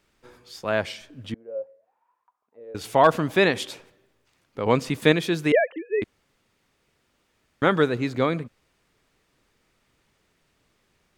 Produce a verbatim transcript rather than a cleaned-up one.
slash Judah is far from finished. But once he finishes the accusation, remember that he's going to